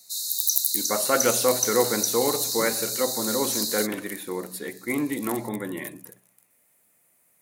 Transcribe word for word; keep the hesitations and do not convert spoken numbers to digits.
Il passaggio a software open source può essere troppo oneroso in termini di risorse e quindi non conveniente.